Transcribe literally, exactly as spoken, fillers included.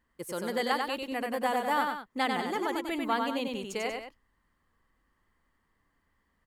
சொன்னதெல்லாம் கேட்டு நடந்ததாலதான் நான் நல்ல மதிப்பெண் வாங்கினேன் டீச்சர்.